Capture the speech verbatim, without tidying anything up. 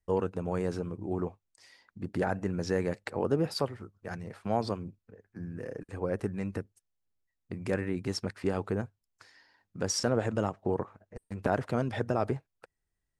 دورة دموية زي ما بيقولوا، بي- بيعدل مزاجك. هو ده بيحصل يعني في معظم ال- الهوايات اللي انت بتجري جسمك فيها وكده. بس انا بحب العب كورة. انت عارف كمان بحب العب ايه؟